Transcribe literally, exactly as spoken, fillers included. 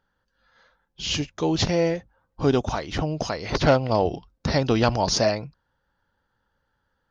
雪糕車去到葵涌葵昌路聽到音樂聲